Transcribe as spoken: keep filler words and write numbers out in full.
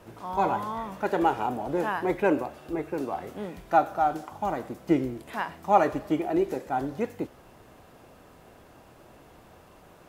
ข้อไหล่ก็จะมาหาหมอด้วยไม่เคลื่อนไหวไม่เคลื่อนไหวกับการข้อไหล่ติดจริงข้อไหล่ติดจริงอันนี้เกิดการยึดติด